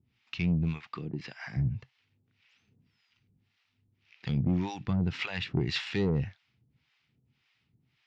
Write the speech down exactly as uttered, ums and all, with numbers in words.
Kingdom of God is at hand. Don't be ruled by the flesh, where it's fear,